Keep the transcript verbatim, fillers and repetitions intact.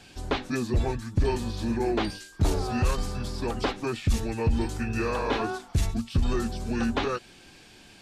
There's a hundred dozens of those. See, I see something special when I look in your eyes, with your legs way back.